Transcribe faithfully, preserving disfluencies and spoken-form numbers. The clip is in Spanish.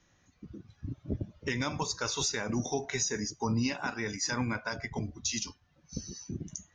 En ambos casos se adujo que se disponía a realizar un ataque con cuchillo.